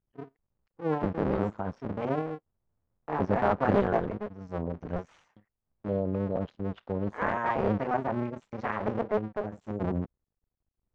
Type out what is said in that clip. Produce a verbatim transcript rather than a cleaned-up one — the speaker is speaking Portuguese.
Eu também não faço ideia. Mas eu tava falando da vida dos outros. Eu não gosto muito de conversar. Ah, eu tenho umas amigas que já ligam perguntando assim.